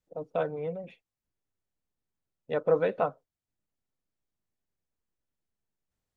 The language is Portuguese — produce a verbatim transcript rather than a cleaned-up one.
Pensar em Minas e aproveitar.